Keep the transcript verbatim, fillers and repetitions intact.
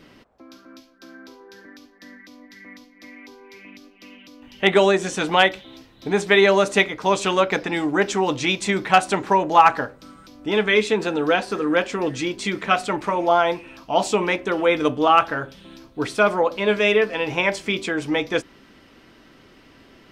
Hey goalies, this is Mike. In this video, let's take a closer look at the new Ritual G two Custom Pro Blocker. The innovations in the rest of the Ritual G two Custom Pro line also make their way to the blocker, where several innovative and enhanced features make this